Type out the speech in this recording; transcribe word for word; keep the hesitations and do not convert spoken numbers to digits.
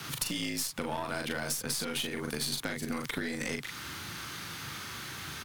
tease the wallet address associated with a suspected North Korean A P